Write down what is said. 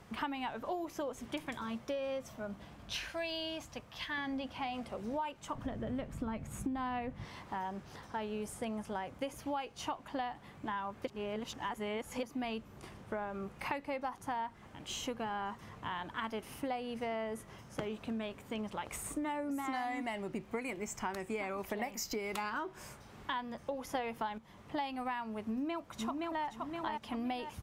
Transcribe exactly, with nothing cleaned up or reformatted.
coming up with all sorts of different ideas, from trees to candy cane to white chocolate that looks like snow. Um, I use things like this white chocolate, now as is, it's made from cocoa butter and sugar and added flavours, so you can make things like snowmen. Snowmen would be brilliant this time of year, exactly. Or for next year now. And also, if I'm playing around with milk chocolate, milk chocolate I can make